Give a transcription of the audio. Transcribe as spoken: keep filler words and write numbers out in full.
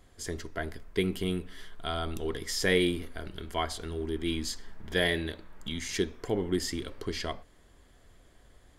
central bank are thinking, um, or they say, um, and vice and all of these, then you should probably see a push up